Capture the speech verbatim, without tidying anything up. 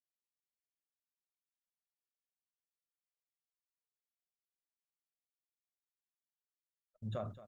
Chuẩn.